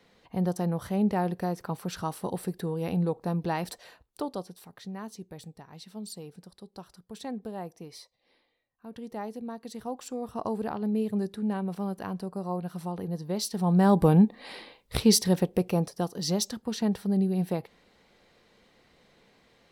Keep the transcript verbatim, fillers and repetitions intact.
en dat hij nog geen duidelijkheid kan verschaffen of Victoria in lockdown blijft totdat het vaccinatiepercentage van zeventig tot tachtig procent bereikt is. Autoriteiten maken zich ook zorgen over de alarmerende toename van het aantal coronagevallen in het westen van Melbourne. Gisteren werd bekend dat zestig procent van de nieuwe infecties